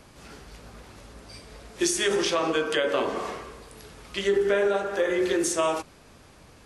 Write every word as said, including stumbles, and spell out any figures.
इसलिए खुशामदीद कहता हूं कि ये पहला तहरीक इंसाफ